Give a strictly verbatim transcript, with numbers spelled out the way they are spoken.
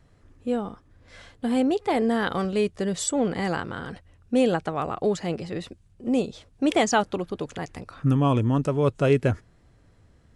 Joo. No hei, miten nämä on liittynyt sun elämään? Millä tavalla uushenkisyys? Niin. Miten sä oot tullut tutuksi näiden kanssa? No mä olin monta vuotta itse